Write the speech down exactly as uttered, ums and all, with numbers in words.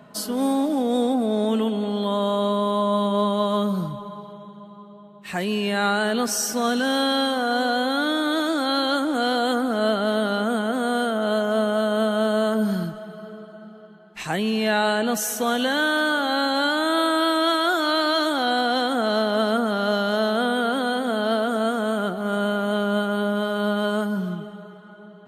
رسول الله حي على الصلاة حي على الصلاة